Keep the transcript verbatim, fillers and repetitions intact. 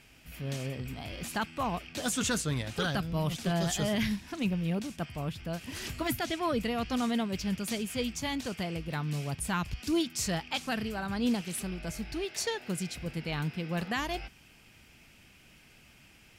sta a posto. È successo niente, tutto dai, a posto, eh, amico mio, tutto a posto. Come state voi? tre otto nove nove uno zero sei sei zero zero, Telegram, WhatsApp, Twitch. Ecco arriva la manina che saluta su Twitch, così ci potete anche guardare.